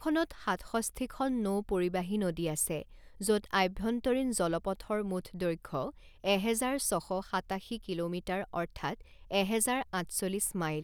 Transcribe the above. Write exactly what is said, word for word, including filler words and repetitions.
ৰাজ্যখনত সাতষষ্ঠিখন নৌ পৰিবাহী নদী আছে, য'ত আভ্যন্তৰীণ জলপথৰ মুঠ দৈৰ্ঘ্য এহেজাৰ ছশ সাতাশী কিলোমিটাৰ অৰ্থাৎ এহেজাৰ আঠচল্লিছ মাইল।